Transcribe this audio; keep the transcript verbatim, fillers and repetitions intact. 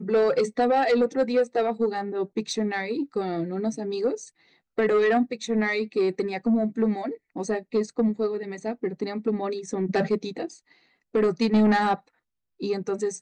ejemplo, estaba, el otro día estaba jugando Pictionary con unos amigos, pero era un Pictionary que tenía como un plumón, o sea, que es como un juego de mesa, pero tenía un plumón y son tarjetitas, pero tiene una app. Y entonces